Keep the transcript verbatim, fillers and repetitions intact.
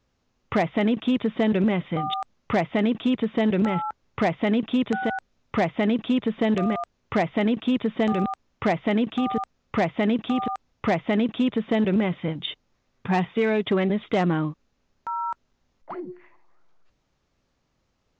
Press any key to send a message. Press any key to send a message. Press any key to send. Press any key to send a message. Press any key to send a. Press any key to. Press any key to. Press any key to send a message. Press zero to end this demo.